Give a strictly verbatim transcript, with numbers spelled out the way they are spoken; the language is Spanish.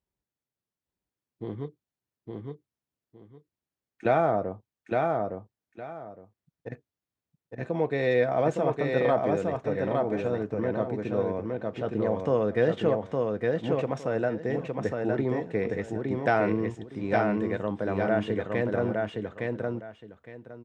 Ujú, ujú, ujú. Claro, claro, claro. Es es como que Es avanza como bastante que rápido avanza la bastante historia, ¿no? Porque rápido ya la desde el historia, primer ¿no? Porque ya desde el capítulo primer ya teníamos capítulo todo. Que de ya hecho, teníamos todo. Que de mucho hecho, más adelante mucho más descubrimos adelante que ese descubrimos que titán ese gigante que titán rompe la muralla gigante y que los que rompe la entran muralla y los que entran